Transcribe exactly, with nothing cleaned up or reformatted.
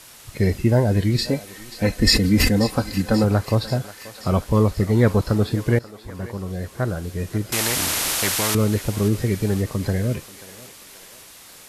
que decidan adherirse a este servicio, ¿no? Facilitando las cosas a los pueblos pequeños, apostando siempre por la economía de escala. Ni que decir tiene, hay pueblos en esta provincia que tienen diez contenedores.